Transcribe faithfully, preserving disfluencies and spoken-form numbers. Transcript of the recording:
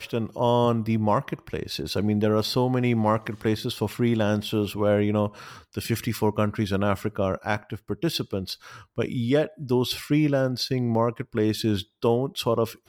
on the marketplaces. I mean, there are so many marketplaces for freelancers where, you know, the fifty-four countries in Africa are active participants, but yet those freelancing marketplaces don't sort of